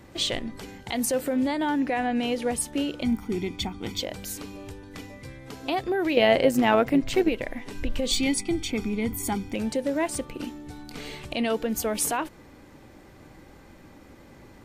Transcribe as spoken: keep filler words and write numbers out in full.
And so from then on, Grandma May's recipe included chocolate chips. Aunt Maria is now a contributor because she has contributed something to the recipe. In open source software,